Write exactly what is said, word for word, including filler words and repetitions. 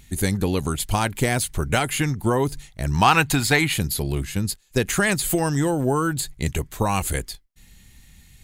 Everything delivers podcast production, growth, and monetization solutions that transform your words into profit.